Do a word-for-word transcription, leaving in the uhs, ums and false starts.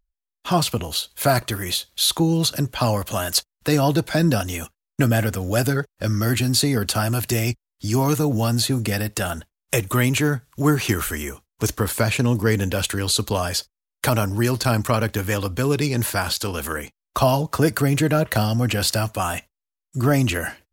Hospitals, factories, schools, and power plants, they all depend on you. No matter the weather, emergency, or time of day, you're the ones who get it done. At Grainger, we're here for you with professional-grade industrial supplies. Count on real-time product availability and fast delivery. Call, click Grainger dot com, or just stop by. Grainger,